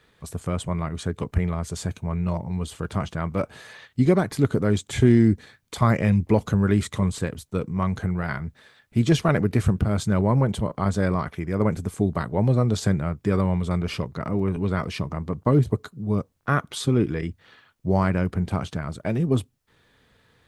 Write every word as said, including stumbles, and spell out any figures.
That's the first one, like we said, got penalised. The second one not, and was for a touchdown. But you go back to look at those two tight end block and release concepts that Monken ran. He just ran it with different personnel. One went to Isaiah Likely, the other went to the fullback. One was under centre, the other one was under shotgun, was, was out the shotgun. But both were, were absolutely wide open touchdowns. And it was